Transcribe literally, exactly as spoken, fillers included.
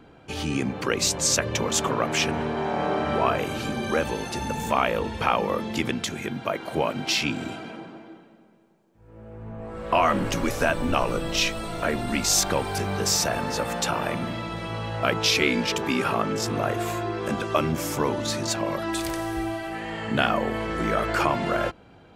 He embraced Sector's corruption. Why he reveled in the vile power given to him by Quan Chi. Armed with that knowledge, I resculpted the sands of time. I changed Bi-Han's life and unfroze his heart. Now we are comrades.